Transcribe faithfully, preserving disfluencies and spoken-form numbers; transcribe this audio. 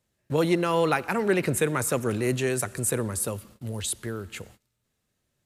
Well, you know, like, I don't really consider myself religious. I consider myself more spiritual.